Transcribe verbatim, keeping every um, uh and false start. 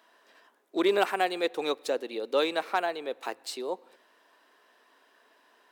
우리는 하나님의 동역자들이요 너희는 하나님의 밭이요